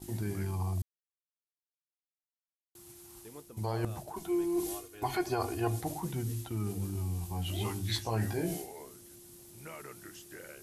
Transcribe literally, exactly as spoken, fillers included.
Des, Bah, il y a beaucoup de... En fait, il y a, il y a beaucoup de, de, de, ouais, je veux dire, de disparités.